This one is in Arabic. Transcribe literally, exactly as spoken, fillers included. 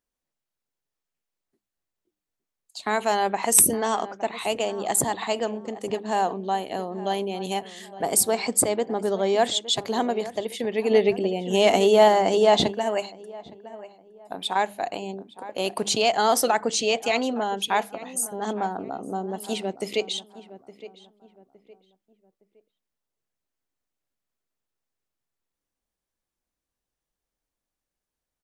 مش عارفة، أنا بحس إنها أكتر حاجة يعني أسهل حاجة ممكن تجيبها أونلاين أو أونلاين يعني هي مقاس واحد ثابت ما بيتغيرش، شكلها ما بيختلفش من رجل لرجل، يعني هي هي هي شكلها واحد. فمش عارفة يعني إيه كوتشيات، أنا أقصد على كوتشيات يعني، ما مش عارفة بحس إنها ما ما ما ما فيش، ما بتفرقش.